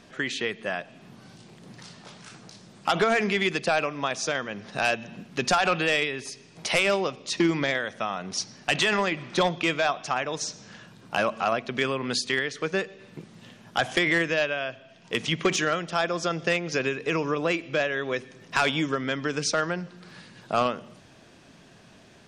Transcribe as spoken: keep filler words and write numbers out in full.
Appreciate that. I'll go ahead and give you the title of my sermon. Uh, the title today is Tale of Two Marathons. I generally don't give out titles. I, I like to be a little mysterious with it. I figure that uh, if you put your own titles on things, that it, it'll relate better with how you remember the sermon. Uh,